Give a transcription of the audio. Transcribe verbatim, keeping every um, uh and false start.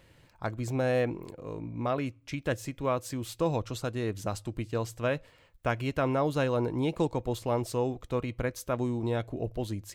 Ak by sme mali čítať situáciu z toho, čo sa deje v zastupiteľstve, tak je tam naozaj len niekoľko poslancov, ktorí predstavujú nejakú opozíciu.